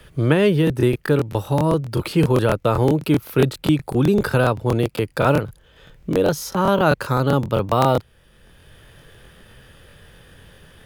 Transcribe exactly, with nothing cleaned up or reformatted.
मैं यह देख कर बहुत दुखी हो जाता हूँ कि फ़्रिज की कूलिंग खराब होने के कारण मेरा सारा खाना बर्बाद